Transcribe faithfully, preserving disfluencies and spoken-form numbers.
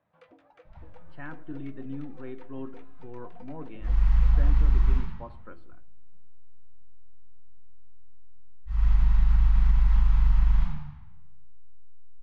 Tapped to lead the new great float for Morgan, Spencer becomes first president.